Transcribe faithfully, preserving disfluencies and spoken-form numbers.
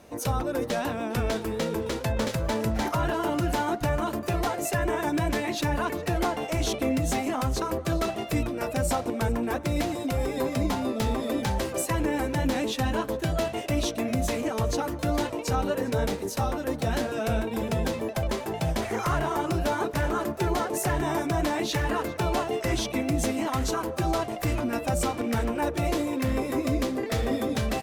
Çağır gəli aralığa pən atdılar, sənə mənə şər atdılar, eşqimizi açatdılar, fitnə fəsad mən nə bilim. Sənə mənə şər atdılar, eşqimizi açatdılar, çağır məni, çağır gəli aralığa pən atdılar, sənə mənə şər atdılar, eşqimizi açatdılar, fitnə fəsad mən nə bilim.